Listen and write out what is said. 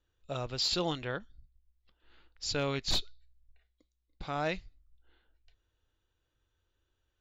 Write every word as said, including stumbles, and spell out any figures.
of a cylinder. So it's pi